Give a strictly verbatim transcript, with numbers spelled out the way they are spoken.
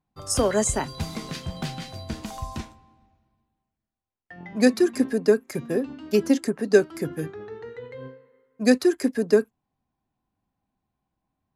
Sonra sen. Götür küpü dök küpü, getir küpü dök küpü. Götür küpü dök